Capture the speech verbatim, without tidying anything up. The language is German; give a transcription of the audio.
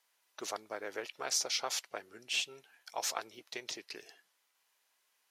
gewann bei der Weltmeisterschaft bei München auf Anhieb den Titel.